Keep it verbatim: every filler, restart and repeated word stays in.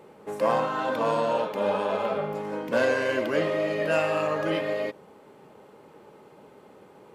from above. May we